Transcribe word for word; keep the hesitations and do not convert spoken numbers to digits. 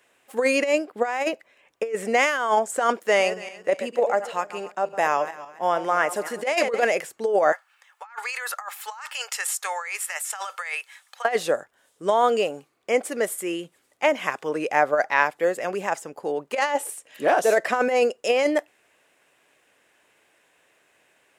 reading, right, is now something that people are talking about online. So today we're going to explore why readers are flocking to stories that celebrate pleasure, longing, intimacy, and happily ever afters. And we have some cool guests yes. that are coming in